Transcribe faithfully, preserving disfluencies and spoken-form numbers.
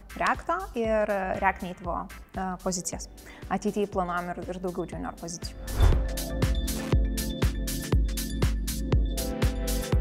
Reacto ir React Native pozicijas. Ateityje planuojam ir, ir daugiau junior pozicijų.